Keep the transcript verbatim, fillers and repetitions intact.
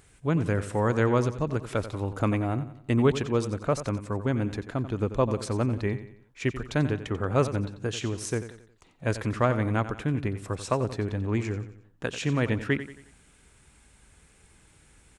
When therefore there was a public festival coming on, in which it was the custom for women to come to the public solemnity, she pretended to her husband that she was sick, as contriving an opportunity for solitude and leisure, that she might entreat